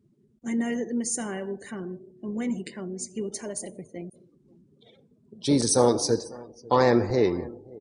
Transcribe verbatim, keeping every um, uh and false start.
I know that the Messiah will come, and when he comes, he will tell us everything. Jesus answered, I am he.